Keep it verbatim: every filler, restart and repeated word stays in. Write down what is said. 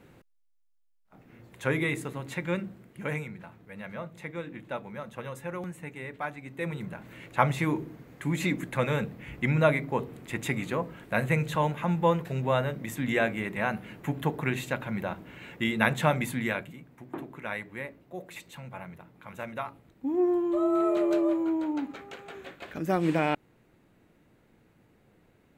저에게 있어서 책은 여행입니다. 왜냐하면 책을 읽다 보면 전혀 새로운 세계에 빠지기 때문입니다. 잠시 후 두 시부터는 인문학의 꽃, 제 책이죠. 난생 처음 한 번 공부하는 미술 이야기에 대한 북토크를 시작합니다. 이 난처한 미술 이야기 북토크 라이브에 꼭 시청 바랍니다. 감사합니다. 감사합니다.